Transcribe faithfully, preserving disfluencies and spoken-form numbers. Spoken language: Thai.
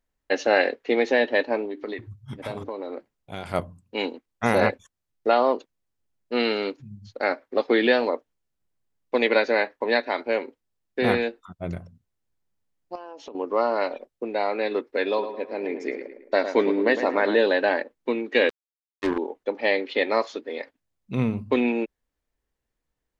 ใช่ใช่ที่ไม่ใช่ไททันวิปริตไททันพวกนั้นอะอ่าครับอืมอ่าใช่อ่าแล้วอืมอืมอ่ะเราคุยเรื่องแบบพวกนี้ไปแล้วใช่ไหมผมอยากถามเพิ่มคืออ่าได้ได้ถ้าสมมุติว่าคุณดาวเนี่ยหลุดไปโลกไททันจริงๆแต่คุณไม่สามารถเลือกอะไรได้คุณเกิดกำแพงเขตนอกสุดอย่างเงี้ยอืมคุณ